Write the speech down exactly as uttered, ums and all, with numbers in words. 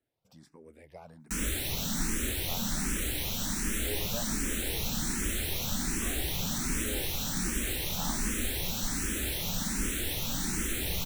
but when they got into